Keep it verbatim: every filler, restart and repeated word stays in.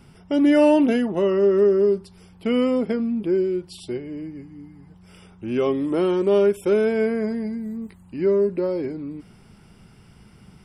and the only words to him did say, young man, I think you're dying.